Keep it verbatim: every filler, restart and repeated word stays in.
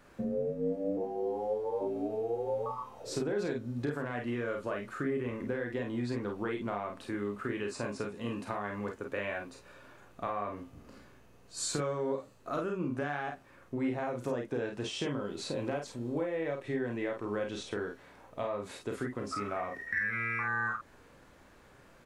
So there's a different idea of like creating, there again, using the rate knob to create a sense of in time with the band. Um, so other than that, we have like the, the shimmers, and that's way up here in the upper register of the frequency knob.